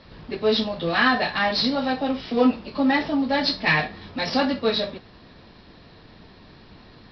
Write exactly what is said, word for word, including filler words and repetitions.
Depois de modulada, a argila vai para o forno e começa a mudar de cara, mas só depois de aplicar.